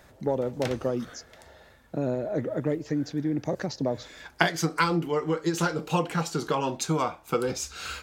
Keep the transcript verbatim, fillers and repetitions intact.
what a what a great uh, a, a great thing to be doing a podcast about. Excellent, and we're, we're, it's like the podcast has gone on tour for this